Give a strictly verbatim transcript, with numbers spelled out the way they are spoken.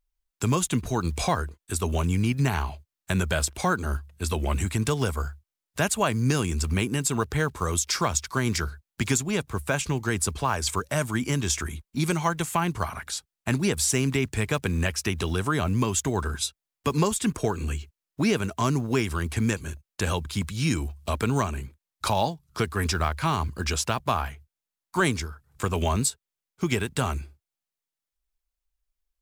The most important part is the one you need now, and the best partner is the one who can deliver. That's why millions of maintenance and repair pros trust Grainger, because we have professional-grade supplies for every industry, even hard-to-find products. And we have same-day pickup and next-day delivery on most orders. But most importantly, we have an unwavering commitment to help keep you up and running. Call, click Grainger dot com, or just stop by. Grainger, for the ones who get it done.